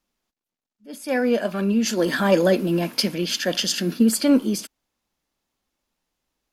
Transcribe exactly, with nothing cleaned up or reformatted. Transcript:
This area of unusually high lightning activity stretches from Houston east